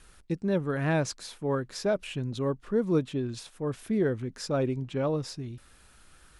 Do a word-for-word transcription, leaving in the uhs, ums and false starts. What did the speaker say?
It never asks for exceptions or privileges for fear of exciting jealousy.